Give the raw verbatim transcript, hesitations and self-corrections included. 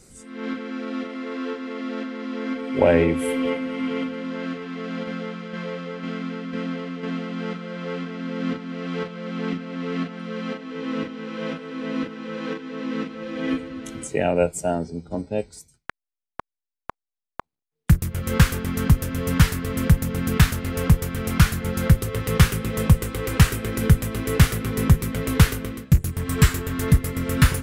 Wave. Let's see how that sounds in context.